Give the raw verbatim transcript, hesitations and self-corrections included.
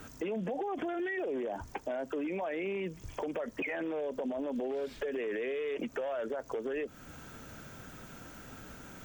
Y un poco después del mediodía, ¿verdad? Estuvimos ahí compartiendo, tomando un poco de tereré y todas esas cosas. Y